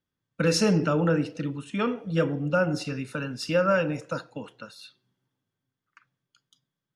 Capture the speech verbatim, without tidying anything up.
Presenta una distribución y abundancia diferenciada en estas costas.